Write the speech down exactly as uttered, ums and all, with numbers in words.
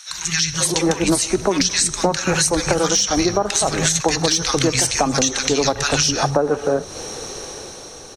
jednostki policji, łącznie z kontrterrorystami w Warszawie. Pozwolimy sobie też tam do nich skierować taki apel, że